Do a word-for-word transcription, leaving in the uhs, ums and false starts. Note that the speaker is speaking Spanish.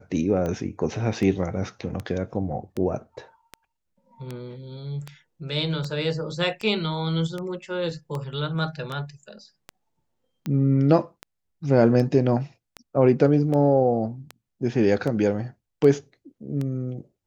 activas y cosas así raras que uno queda como, what? Mm, ve, no sabías, o sea que no, no es mucho de escoger las matemáticas. No, realmente no. Ahorita mismo decidí cambiarme. Pues mm,